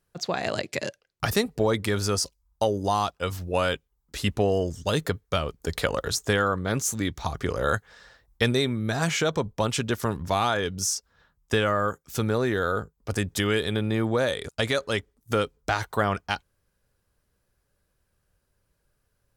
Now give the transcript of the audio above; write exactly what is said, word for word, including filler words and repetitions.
That's why I like it. I think Boyd gives us a lot of what people like about The Killers. They're immensely popular, and they mash up a bunch of different vibes that are familiar, but they do it in a new way. I get like the background at